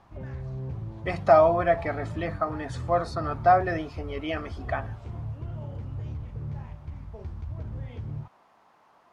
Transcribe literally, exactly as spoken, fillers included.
Esta obra que refleja un esfuerzo notable de ingeniería mexicana.